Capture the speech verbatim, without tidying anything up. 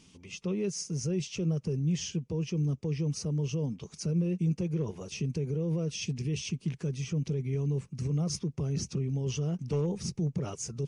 To jest zejście na ten niższy poziom, na poziom samorządu. Chcemy integrować, integrować dwieście kilkadziesiąt regionów, dwunastu państw Trójmorza do współpracy, do